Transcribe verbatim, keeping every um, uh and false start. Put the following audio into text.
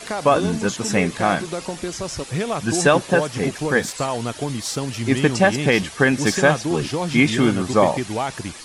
buttons at the same time. The self-test page prints. If the test page prints successfully, the issue is resolved.